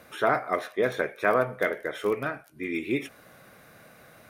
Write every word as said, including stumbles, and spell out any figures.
als que assetjaven Carcassona, dirigits per Pau.